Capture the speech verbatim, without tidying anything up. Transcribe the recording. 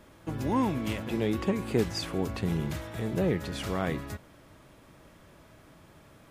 the womb yet. You know, you take kids fourteen, and they are just right